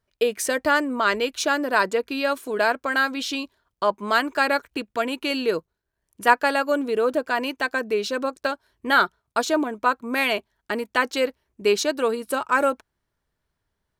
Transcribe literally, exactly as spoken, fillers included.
एकसठान मानेकशान राजकीय फुडारपणाविशीं अपमानकारक टिप्पणी केल्यो, जाका लागून विरोधकांनी ताका देशभक्त ना अशें म्हणपाक मेळ्ळें आनी ताचेर देशद्रोहीचो आरोप